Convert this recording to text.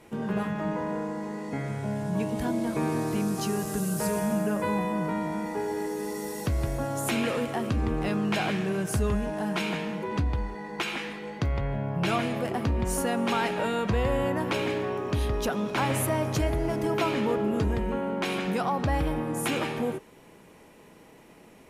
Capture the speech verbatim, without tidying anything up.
Bắc những tháng năm tim chưa từng rung động. Xin lỗi anh, em đã lừa dối anh. Nói với anh sẽ mãi ở bên anh, chẳng ai sẽ chết nếu thiếu vắng một người nhỏ bé giữa cuộc